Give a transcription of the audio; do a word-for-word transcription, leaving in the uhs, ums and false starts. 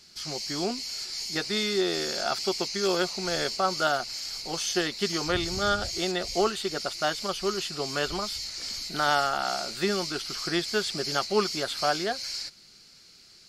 χρησιμοποιούν, γιατί αυτό το οποίο έχουμε πάντα ως κύριο μέλημα είναι όλες οι εγκαταστάσεις μας, όλες οι δομές μας να δίνονται στους χρήστες με την απόλυτη ασφάλεια.